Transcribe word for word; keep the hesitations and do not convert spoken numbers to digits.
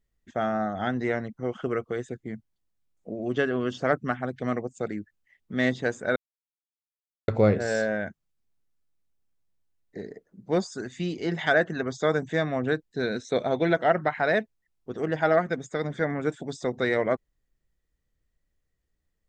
فعندي يعني خبرة كويسة فيه، وجد- واشتغلت مع حالات كمان رباط صليبي. ماشي هسألك. كويس. آه آه، بص، في ايه الحالات اللي بستخدم فيها موجات آه، الص- هقول لك اربع حالات، وتقول لي حالة واحدة بستخدم فيها موجات فوق الصوتية والأرض.